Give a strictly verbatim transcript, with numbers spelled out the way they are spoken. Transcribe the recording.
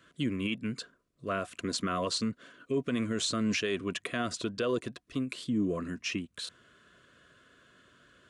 "You needn't," laughed Miss Malison, opening her sunshade which cast a delicate pink hue on her cheeks.